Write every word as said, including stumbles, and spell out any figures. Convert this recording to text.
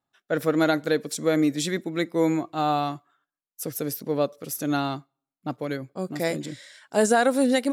performera, který potřebuje mít živý publikum a co chce vystupovat prostě na, na pódiu. Okay. Na Ale zároveň v nějakém